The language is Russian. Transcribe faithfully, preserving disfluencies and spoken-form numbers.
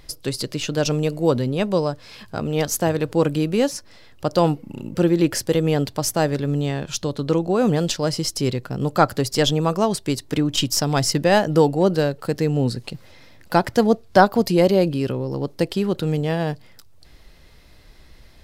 То есть это еще даже мне года не было. Мне ставили порги и без, потом провели эксперимент, поставили мне что-то другое, у меня началась истерика. Ну как, то есть я же не могла успеть приучить сама себя до года к этой музыке. Как-то вот так вот я реагировала. Вот такие вот у меня...